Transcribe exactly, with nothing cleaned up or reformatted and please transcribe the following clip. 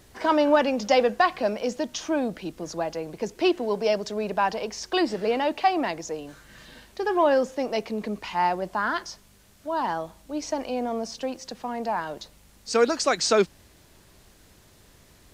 Coming wedding to David Beckham is the true people's wedding, because people will be able to read about it exclusively in OK magazine. Do the royals think they can compare with that? Well, we sent Ian on the streets to find out. So it looks like so